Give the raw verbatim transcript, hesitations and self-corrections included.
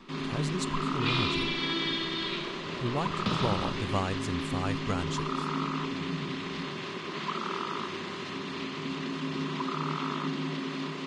has this peculiarity. The right claw divides in five branches.